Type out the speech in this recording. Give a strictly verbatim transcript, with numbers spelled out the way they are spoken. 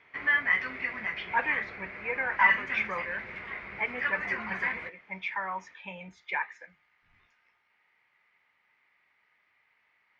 Others were Theodore Albert Schroeder, Edmund W. Underwood, and Charles Keynes Jackson.